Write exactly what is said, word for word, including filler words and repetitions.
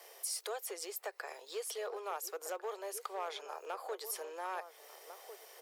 Ситуация здесь такая. Если у нас водозаборная скважина находится на